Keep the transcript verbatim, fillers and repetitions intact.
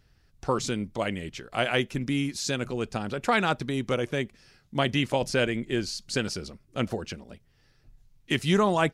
person by nature. I, I can be cynical at times. I try not to be, but I think my default setting is cynicism, unfortunately. If you don't like